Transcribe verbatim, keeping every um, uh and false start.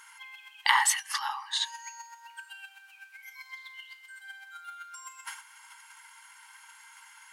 as it flows.